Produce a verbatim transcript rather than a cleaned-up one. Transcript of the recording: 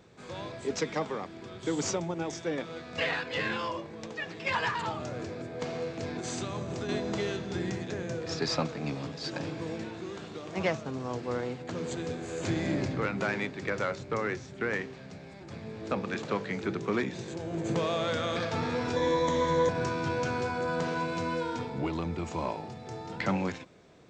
It's a cover-up. There was someone else there. Damn you! Just get out! Is there something you want to say? I guess I'm a little worried. You and I need to get our stories straight. Somebody's talking to the police. Willem Dafoe. Come with